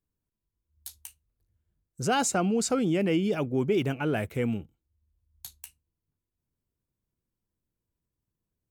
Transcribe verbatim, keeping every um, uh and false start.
Za a samu sauyin yanayi a gobe idan Allah ya kai mu.